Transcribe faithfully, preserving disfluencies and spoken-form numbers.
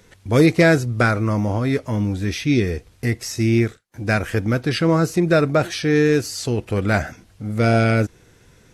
با یکی از برنامه‌های آموزشی اکسیر در خدمت شما هستیم در بخش صوت و لحن و